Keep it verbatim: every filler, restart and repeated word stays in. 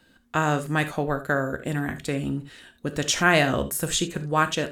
of my coworker interacting with the child so she could watch it